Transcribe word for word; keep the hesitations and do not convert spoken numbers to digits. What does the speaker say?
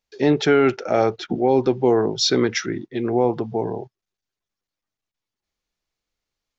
interred at Waldoboro Cemetery in Waldoboro.